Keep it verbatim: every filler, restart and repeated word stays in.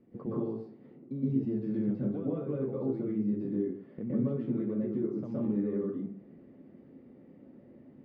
course, easier to do in terms of workload, but also easier to do emotionally when they do it with somebody they already